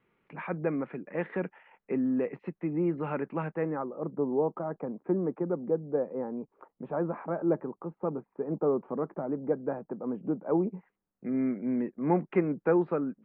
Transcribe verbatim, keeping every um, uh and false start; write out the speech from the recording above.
لحد ما في الاخر الست دي ظهرت لها تاني على ارض الواقع. كان فيلم كده بجد يعني، مش عايز احرق لك القصة، بس انت لو اتفرجت عليه بجد هتبقى مشدود قوي. ممكن توصل